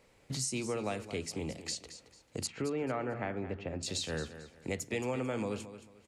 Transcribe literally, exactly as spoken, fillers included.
to see where life takes me next. It's truly an honor having the chance to serve, and it's been one of my most